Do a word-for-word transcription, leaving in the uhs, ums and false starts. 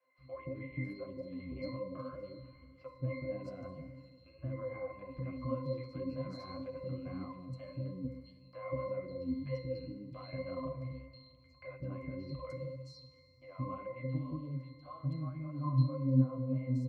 forty-three years after being here on Earth, something that uh, never happened, come close to, but never happened until now, and that was I was bitten by a dog. Gonna tell you a story. You know, a lot of people, oh, tomorrow you want to talk about the South, man.